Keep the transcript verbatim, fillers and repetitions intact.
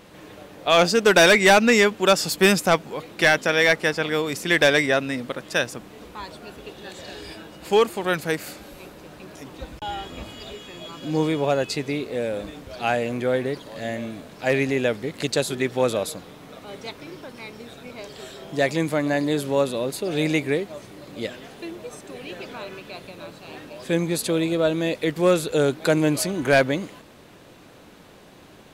वैसे तो डायलॉग याद नहीं है, पूरा सस्पेंस था, क्या चलेगा क्या चलेगा वो, इसलिए डायलॉग याद नहीं है, पर अच्छा है सब। पाँच में से कितना star? Four four point five. Movie बहुत अच्छी थी, I enjoyed it and I really loved it. Kichcha Sudeep was awesome. Jacqueline Fernandes भी है। Jacqueline Fernandes was also really great. या फिल्म की स्टोरी के बारे में क्या कहना चाहेंगे? फिल्म की स्टोरी के बारे में इट वाज कन्विंसिंग, ग्रैबिंग